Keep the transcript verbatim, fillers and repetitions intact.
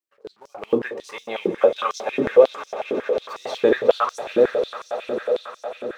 لمدة تسعين يوم، فأنت لو اشتريت دلوقتي اشتريت بخمس تلاف